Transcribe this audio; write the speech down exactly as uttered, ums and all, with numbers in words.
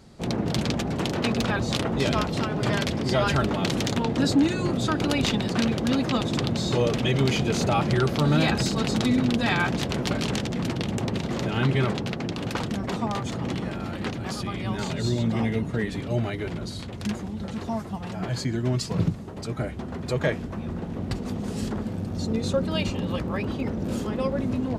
You can kind of yeah. stop sign with that. We gotta turn left. Well, this new circulation is going to be really close to us. Well, maybe we should just stop here for a minute? Yes, let's do that. Okay. Then I'm going to... There are cars coming. Yeah, I, I see. Now everyone's going to go crazy. Oh my goodness. Careful, there's a car coming. Yeah, I see. They're going slow. It's okay. It's okay. Yeah. This new circulation is like right here. It might already be normal.